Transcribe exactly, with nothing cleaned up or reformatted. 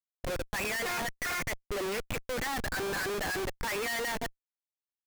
ஒரு கையாளாக கூட அந்த அந்த அந்த கையாளாக